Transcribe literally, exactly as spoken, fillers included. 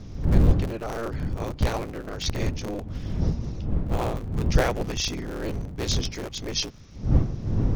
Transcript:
and looking at our uh, calendar and our schedule uh, with travel this year and business trips, mission